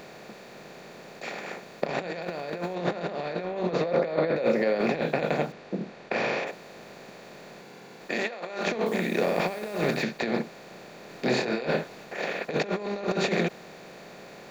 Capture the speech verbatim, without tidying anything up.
Yani ailem, olma, ailem olmasa var kavga ederdik herhalde. Ya ben çok ya, haylaz bir tiptim lisede. E tabi onlar da çekilip